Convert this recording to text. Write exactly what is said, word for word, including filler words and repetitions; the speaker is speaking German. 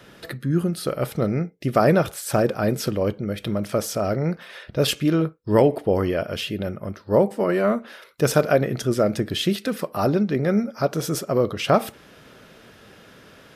Gebühren zu öffnen, die Weihnachtszeit einzuläuten, möchte man fast sagen, das Spiel Rogue Warrior erschienen. Und Rogue Warrior, das hat eine interessante Geschichte. Vor allen Dingen hat es es aber geschafft,